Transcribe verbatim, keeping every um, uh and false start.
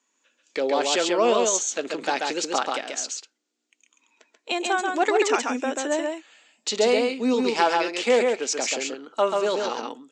Go, Go watch, watch Young Royals, Royals and come, come back, back to this, to this podcast. podcast. Anton, Anton, what are we talking about today? Today, we will be having a character discussion of Wilhelm.